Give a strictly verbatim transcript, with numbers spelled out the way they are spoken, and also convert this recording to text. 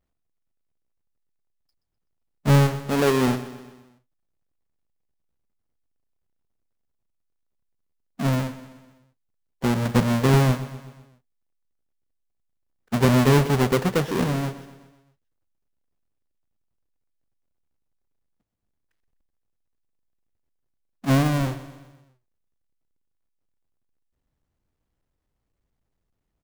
Mình gần đây thì có thích ca sĩ nào? Ừ.